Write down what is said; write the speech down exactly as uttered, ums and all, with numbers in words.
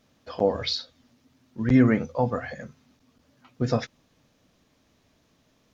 The horse, rearing over him, with a